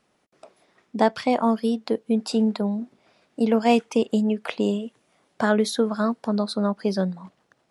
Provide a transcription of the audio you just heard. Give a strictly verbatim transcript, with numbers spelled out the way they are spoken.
D'après Henri de Huntingdon, il aurait été énucléé par le souverain pendant son emprisonnement.